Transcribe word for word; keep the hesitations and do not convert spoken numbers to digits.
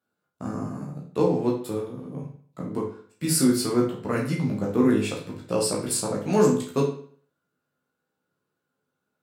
а, то вот э, как бы вписывается в эту парадигму, которую я сейчас попытался обрисовать. Может быть, кто-то